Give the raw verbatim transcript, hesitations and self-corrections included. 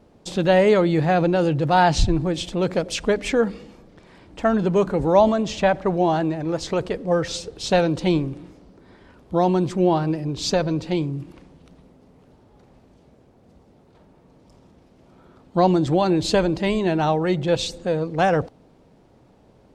today, or you have another device in which to look up Scripture, turn to the book of Romans chapter one, and let's look at verse seventeen. Romans one and seventeen. Romans one and seventeen, and I'll read just the latter.